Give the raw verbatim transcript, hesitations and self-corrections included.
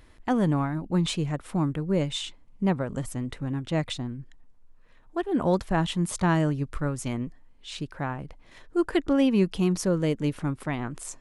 Eleanor, when she had formed a wish, never listened to an objection. "What an old-fashioned style you prose in!" she cried. "Who could believe you came so lately from France?